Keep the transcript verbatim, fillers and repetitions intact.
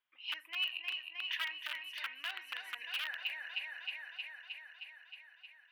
His name, his name translates to Moses and Aaron.